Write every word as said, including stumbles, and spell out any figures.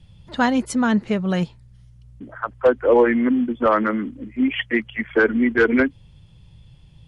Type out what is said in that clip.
توانیت مان پێ بڵێ؟ حقیقت ئەوەی من بزانم هیچ شتێکی فەرمی دەرنێت